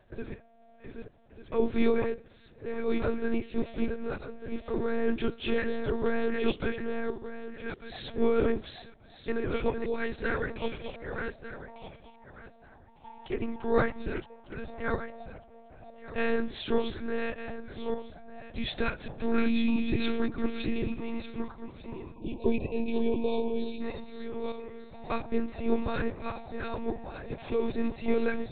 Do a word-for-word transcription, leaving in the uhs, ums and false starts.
over your head. Now we underneath your feet and underneath around your chest, around your back, around your swirling in a clockwise direction. Getting brighter and stronger and stronger. You start to breathe this frequency and these frequency. You breathe into your lungs, into your lungs, up into your mind, up now more mind. It flows into your legs.